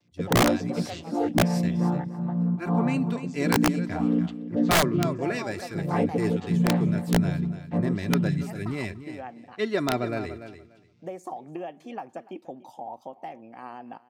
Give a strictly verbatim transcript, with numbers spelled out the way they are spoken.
giornali, serie. L'argomento era delicato. Paolo non voleva essere frainteso dai suoi connazionali, nemmeno dagli stranieri. Egli amava la legge. ในสองเดือนที่หลังจากที่ผมขอเขาแต่งงานอ่ะ